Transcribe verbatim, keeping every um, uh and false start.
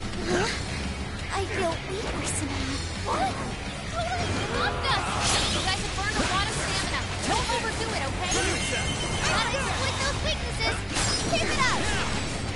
I feel weaker somehow. What? Stop us! You guys have burned a lot of stamina. Don't overdo it, okay? Gotta exploit those weaknesses. Keep it up!